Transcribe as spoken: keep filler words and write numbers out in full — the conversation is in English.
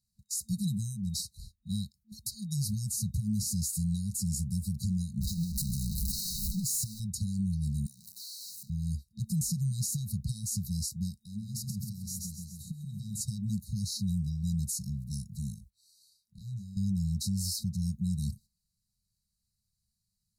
Speaking of elements, uh, I told these white supremacists and Nazis that they could come out and come to them. What a sad time we're living in. Uh, I consider myself a pacifist, but I also confess that the current events have me questioning the limits of that view. I know, I know, Jesus would like me to